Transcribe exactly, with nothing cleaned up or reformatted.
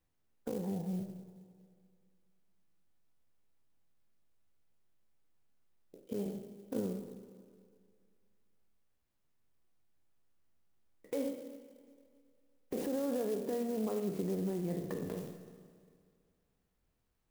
うんうんうん。えー、うん。え、それをじゃあ絶対に毎日寝る前にやるってこと？